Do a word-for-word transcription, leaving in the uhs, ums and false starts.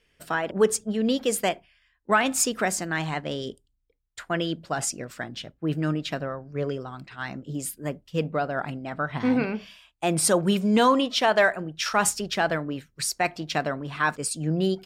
What's unique is that Ryan Seacrest and I have a twenty plus year friendship. We've known each other a really long time. He's the kid brother I never had. Mm-hmm. And so we've known each other and we trust each other and we respect each other and we have this unique